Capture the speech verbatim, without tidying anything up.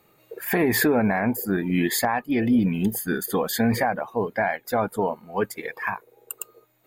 吠舍男子与沙地利女子所生下的后代叫做摩羯塔。